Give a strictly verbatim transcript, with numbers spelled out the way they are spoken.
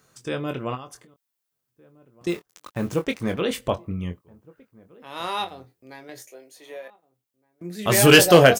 T M R dvanáct. Ty Entropik nebyly špatný, jako. A, nemyslím si, že... Musíš a Zure to hec.